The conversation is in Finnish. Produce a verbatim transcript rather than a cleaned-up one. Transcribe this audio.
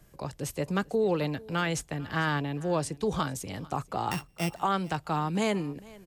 kohtaisesti, että mä kuulin naisten äänen vuosituhansien takaa, että antakaa mennä.